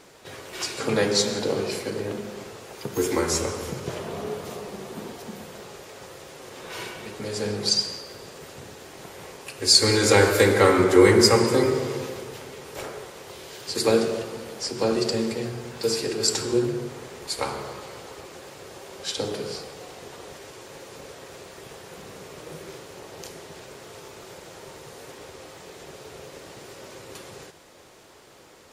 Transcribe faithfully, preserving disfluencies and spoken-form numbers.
die Connection mit euch verlieren. With myself. Mit mir selbst. As soon as I think I'm doing something, sobald, sobald ich denke, dass ich etwas tue, stop. Stoppt es.